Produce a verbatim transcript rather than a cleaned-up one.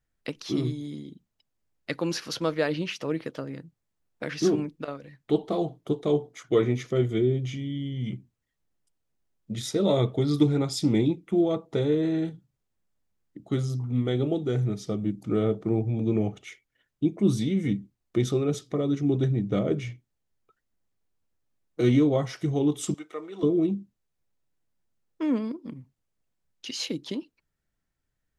é Hum. que é como se fosse uma viagem histórica, tá ligado? Eu acho isso Não, muito da hora. total, total. Tipo, a gente vai ver de, de, sei lá, coisas do Renascimento até coisas mega modernas, sabe, para o rumo do norte. Inclusive, pensando nessa parada de modernidade, aí eu acho que rola de subir para Milão, hein? Hum, que chique, hein?